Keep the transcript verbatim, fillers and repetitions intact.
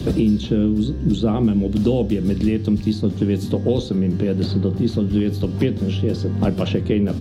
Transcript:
In če vzamem obdobje med letom tisoč devetsto oseminpetdeset do tisoč devetsto petinšestdeset ali pa še kaj naprej,